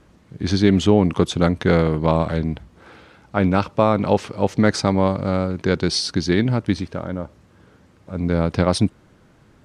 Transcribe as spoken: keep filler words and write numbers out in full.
ist es eben so. Und Gott sei Dank äh, war ein, ein Nachbar, ein auf, Aufmerksamer, äh, der das gesehen hat, wie sich da einer an der Terrassen